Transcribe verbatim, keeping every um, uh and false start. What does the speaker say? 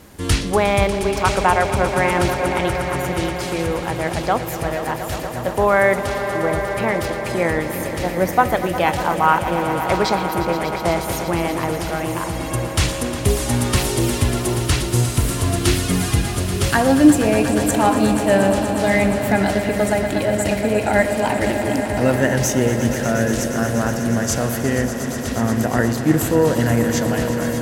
When we talk about our programs in any capacity to other adults, whether that's the board, with parents, with peers, the response that we get a lot is, I wish I had something like this when I was growing up. I love N C A A because it's taught me to learn from other people's ideas and create art collaboratively. I love the M C A A because I'm allowed to be myself here. Um, the art is beautiful and I get to show my own art.